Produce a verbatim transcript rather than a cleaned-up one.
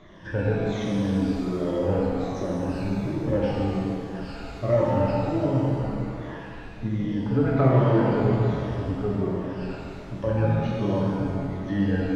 разные школы. И кроме того, понятно, что где